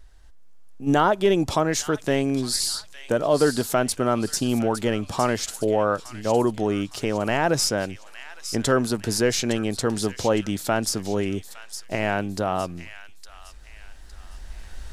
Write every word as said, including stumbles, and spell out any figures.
not getting punished for things that other defensemen on the team were getting punished for, notably Calen Addison, in terms of positioning, in terms of play defensively, and um,